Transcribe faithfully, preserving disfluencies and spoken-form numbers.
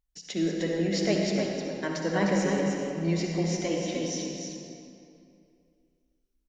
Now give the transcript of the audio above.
To the New Statesman and the magazine Musical Stages.